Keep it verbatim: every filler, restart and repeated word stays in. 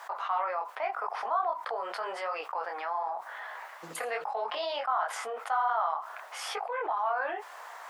바로 옆에 그 구마모토 온천 지역이 있거든요. 근데 거기가 진짜 시골 마을?